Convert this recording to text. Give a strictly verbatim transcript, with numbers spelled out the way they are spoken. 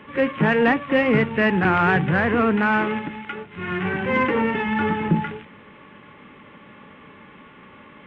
छलक इतना धरो ना।